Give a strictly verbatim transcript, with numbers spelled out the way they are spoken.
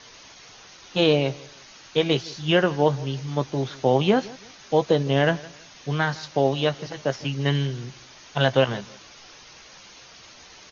que elegir vos mismo tus fobias o tener unas fobias que se te asignen aleatoriamente.